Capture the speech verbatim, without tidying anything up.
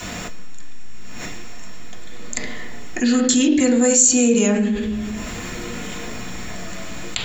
жуки первая серия.